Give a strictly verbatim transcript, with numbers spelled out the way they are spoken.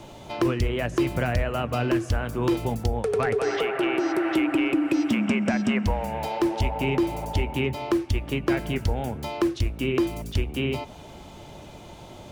Olhei assim pra ela balançando o bumbum. Vai, tique, tique, tique, tá que bom. Tique, tique, tique, tá que bom. Tique, tique.